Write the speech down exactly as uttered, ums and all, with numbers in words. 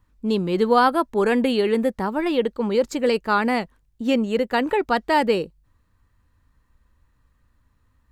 நீ மெதுவாக புரண்டு எழுந்து தவழ எடுக்கும் முயற்சிகளைக் காண என் இரு கண்கள் பத்தாதே